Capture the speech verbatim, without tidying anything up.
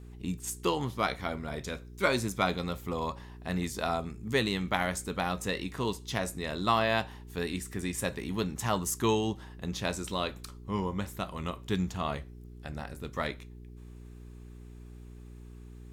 He storms back home later, throws his bag on the floor, and he's um, really embarrassed about it. He calls Chesney a liar for because he said that he wouldn't tell the school, and Ches is like, oh, I messed that one up, didn't I? And that is the break.